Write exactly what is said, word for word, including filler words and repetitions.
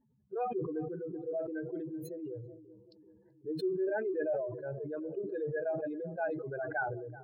proprio come quello che trovate in alcune pizzerie. Nei sotterranei della rocca troviamo tutte le derrate alimentari come la carne,